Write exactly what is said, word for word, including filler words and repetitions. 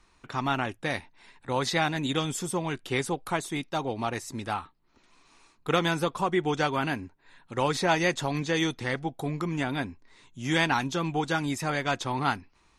감안할 때 러시아는 이런 수송을 계속할 수 있다고 말했습니다. 그러면서 커비 보좌관은 러시아의 정제유 대북 공급량은 유엔 안전보장이사회가 정한